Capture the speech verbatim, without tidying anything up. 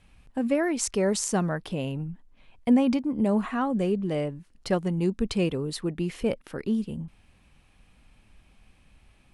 A very scarce summer came, and they didn't know how they'd live till the new potatoes would be fit for eating.